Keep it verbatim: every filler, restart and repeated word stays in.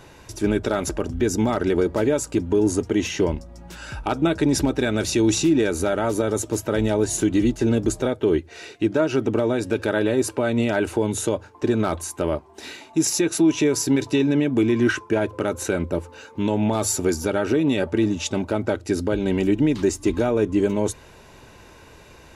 Транспорт без марлевой повязки был запрещен. Однако, несмотря на все усилия, зараза распространялась с удивительной быстротой и даже добралась до короля Испании Альфонсо тринадцатого. Из всех случаев смертельными были лишь пять процентов, но массовость заражения при личном контакте с больными людьми достигала девяноста процентов.